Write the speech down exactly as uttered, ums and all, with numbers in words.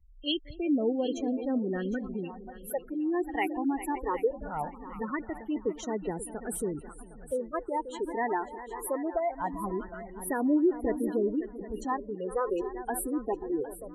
एक ते नऊ वर्षांच्या मुलांमध्ये सक्रिय ट्रॅकोमाचा प्रादुर्भाव दहा टक्के पेक्षा जास्त असेल तेव्हा त्या क्षेत्राला समुदाय आधारित सामूहिक प्रतिजैविक उपचार दिले जावेत असे डब्ल्यू